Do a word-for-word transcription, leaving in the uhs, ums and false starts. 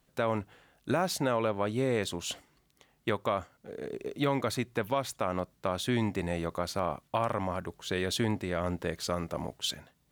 Tämä on läsnä oleva Jeesus, joka, jonka sitten vastaanottaa syntinen, joka saa armahduksen ja syntiä anteeksi antamuksen.